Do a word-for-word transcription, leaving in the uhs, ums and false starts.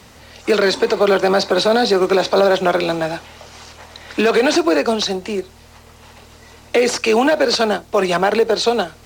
y el respeto por las demás personas, yo creo que las palabras no arreglan nada. Lo que no se puede consentir es que una persona, por llamarle persona,